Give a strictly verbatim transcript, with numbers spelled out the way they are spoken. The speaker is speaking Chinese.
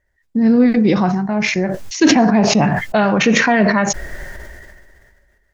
那路易比好像当时四千块钱，呃，我是揣着它。